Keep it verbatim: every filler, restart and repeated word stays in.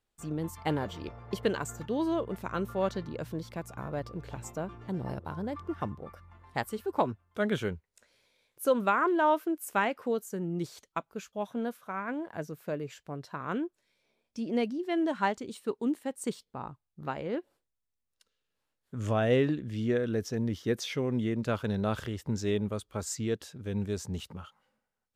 Siemens Energy. Ich bin Astrid Dose und verantworte die Öffentlichkeitsarbeit im Cluster Erneuerbare Energien Hamburg. Herzlich willkommen. Dankeschön. Zum Warmlaufen zwei kurze, nicht abgesprochene Fragen, also völlig spontan. Die Energiewende halte ich für unverzichtbar, weil... Weil wir letztendlich jetzt schon jeden Tag in den Nachrichten sehen, was passiert, wenn wir es nicht machen.